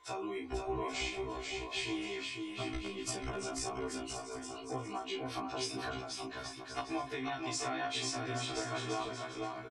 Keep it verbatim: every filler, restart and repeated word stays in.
Lui cunoști și se prezența o imagine fantastică. Acum pe mea Isaia și să vedem și de care